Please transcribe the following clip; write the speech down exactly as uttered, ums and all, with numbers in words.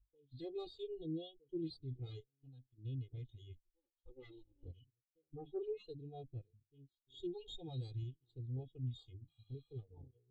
जेब्ला सिम नोङो पुलिसनिफ्राय खोनाफिननो नेबाय थायो अब्ला लोगोफोर नखरनि सोद्रोमाफोर सुबुं समाजारि सोद्रोमाफोरनिसिम आखाइ फोलावो